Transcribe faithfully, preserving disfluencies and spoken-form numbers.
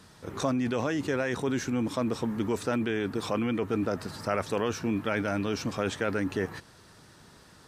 کاندیداهایی که رأی خودشون رو میخوان بگفتن به خانم روبن، طرفداراشون، رأی دهندگانشون خواهش کردن که